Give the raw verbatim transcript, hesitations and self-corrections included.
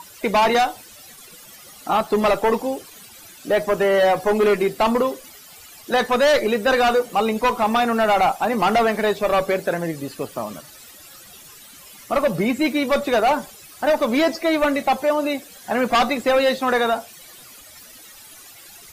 భార్య, తుమ్మల కొడుకు, లేకపోతే పొంగులేటి తమ్ముడు, లేకపోతే వీళ్ళిద్దరు కాదు మళ్ళీ ఇంకొక అమ్మాయిని ఉన్నాడా అని మండ వెంకటేశ్వరరావు పేరు తెర మీదకి తీసుకొస్తా ఉన్నారు. మరొక బీసీకి ఇవ్వచ్చు కదా అని ఒక విహెచ్కే ఇవ్వండి, తప్పేముంది అని మీ పార్టీకి సేవ చేసినోడే కదా.